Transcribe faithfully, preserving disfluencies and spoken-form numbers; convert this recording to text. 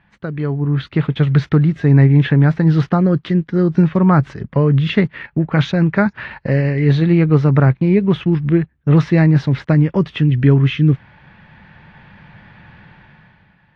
białoruskie, chociażby stolice i największe miasta, nie zostaną odcięte od informacji, bo dzisiaj Łukaszenka, jeżeli jego zabraknie, jego służby, Rosjanie są w stanie odciąć Białorusinów